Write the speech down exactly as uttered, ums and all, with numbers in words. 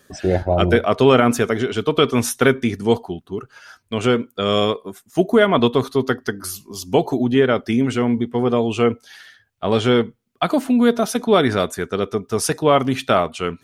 a, te, a tolerancia. Takže že toto je ten stred tých dvoch kultúr. No, že uh, Fukuyama do tohto tak, tak z, z boku udiera tým, že on by povedal, že ale že ako funguje tá sekularizácia, teda ten, ten sekulárny štát, že